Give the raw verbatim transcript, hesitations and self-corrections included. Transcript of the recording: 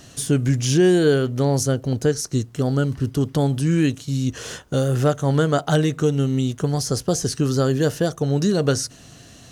Ce budget, dans un contexte qui est quand même plutôt tendu et qui euh, va quand même à, à l'économie, comment ça se passe? Est-ce que vous arrivez à faire, comme on dit là-bas,